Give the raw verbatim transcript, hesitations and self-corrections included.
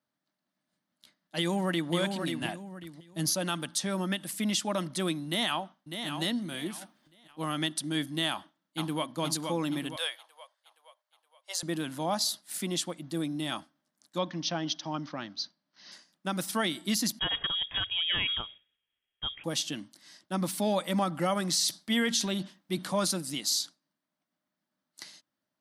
Are you already working you already, in that? Already, and so number two, am I meant to finish what I'm doing now, now and then move, now, or am I meant to move now into what God's into calling what, me to what, do? Into what, into what, into what. Here's a bit of advice. Finish what you're doing now. God can change time frames. Number three, is this question. Number four, am I growing spiritually because of this?